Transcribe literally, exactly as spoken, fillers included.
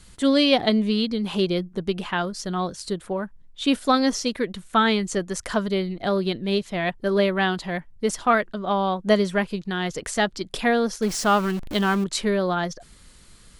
Julia envied and hated the big house and all it stood for. She flung a secret defiance at this coveted and elegant Mayfair that lay around her, this heart of all that is recognized, accepted, carelessly sovereign in our materialized